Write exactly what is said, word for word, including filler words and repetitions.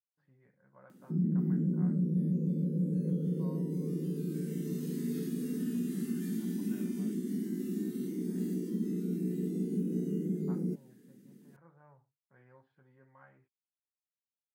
Agora está a ficar mais caro. Ah, sim, tem razão. Para eles seria mais